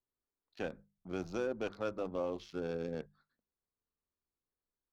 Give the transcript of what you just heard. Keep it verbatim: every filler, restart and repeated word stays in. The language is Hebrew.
כן, וזה בהחלט דבר ש...